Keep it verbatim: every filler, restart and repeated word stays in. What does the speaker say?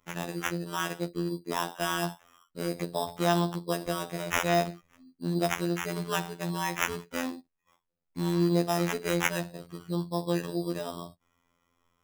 para almacenar de tu placa, eh, que posteamos tu cuenta va a crecer, las soluciones mágicas no existen. Me parece que eso es un poco el rubro